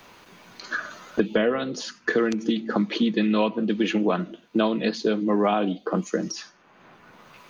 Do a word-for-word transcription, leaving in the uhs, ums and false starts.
The Barons currently compete in Northern Division One, known as the Marali Conference.